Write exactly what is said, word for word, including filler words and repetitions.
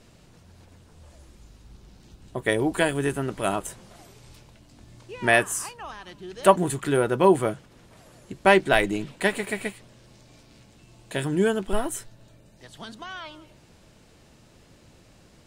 Oké, okay, hoe krijgen we dit aan de praat? Met... Dat moeten we kleuren daarboven. Die pijpleiding. Kijk, kijk, kijk, kijk. Krijg je hem nu aan de praat?